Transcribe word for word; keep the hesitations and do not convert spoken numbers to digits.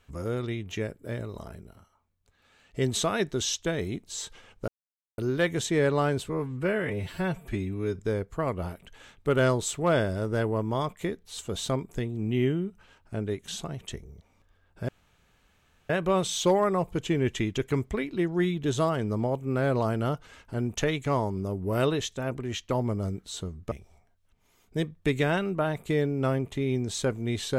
Jet airliner. Inside the States, the legacy airlines were very happy with their product, but elsewhere there were markets for something new and exciting. Airbus saw an opportunity to completely redesign the modern airliner and take on the well-established dominance of Boeing. It began back in nineteen seventy-seven